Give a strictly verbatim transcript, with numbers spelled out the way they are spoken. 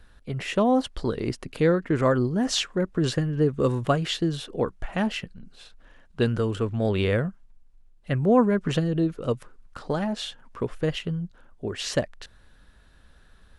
In Shaw's plays, the characters are less representative of vices or passions than those of Molière, and more representative of class, profession, or sect.